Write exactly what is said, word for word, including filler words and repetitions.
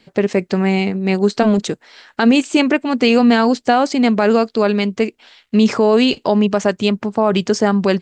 Perfecto, me, me gusta mucho. A mí siempre, como te digo, me ha gustado, sin embargo, actualmente mi hobby o mi pasatiempo favorito se han vuelto